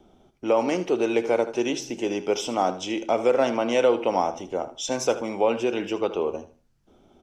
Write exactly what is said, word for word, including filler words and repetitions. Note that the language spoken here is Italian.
L'aumento delle caratteristiche dei personaggi avverrà in maniera automatica, senza coinvolgere il giocatore.